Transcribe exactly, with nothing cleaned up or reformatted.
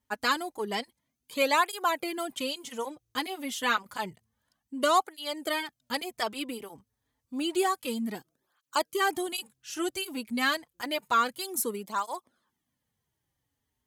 વાતાનુકૂલન, ખેલાડી માટેનો ચેન્જરૂમ અને વિશ્રામખંડ, ડોપ નિયંત્રણ અને તબીબી રૂમ, મીડિયા કેન્દ્ર, અત્યાધુનિક શ્રુતિ વિજ્ઞાન અને પાર્કિંગ સુવિધાઓ